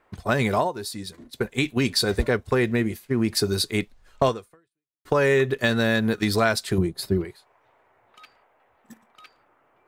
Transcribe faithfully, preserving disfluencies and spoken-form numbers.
I'm playing it all this season. It's been eight weeks. I think I've played maybe three weeks of this eight. Oh, the first played, and then these last two weeks, three weeks.